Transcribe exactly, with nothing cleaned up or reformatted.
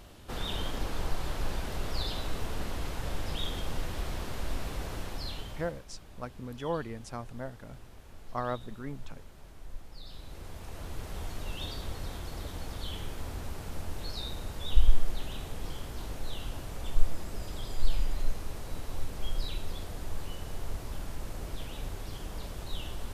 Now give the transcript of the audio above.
Parrots, like the majority in South America, are of the green type.